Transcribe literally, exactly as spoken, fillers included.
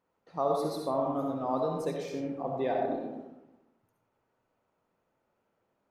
The house is found on the northern section of the island.